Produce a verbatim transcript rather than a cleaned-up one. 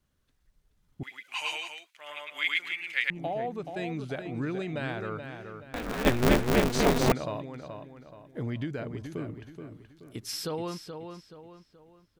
We hope from we communicate all the things that really matter and lift someone up. And we do that with food. It's so important.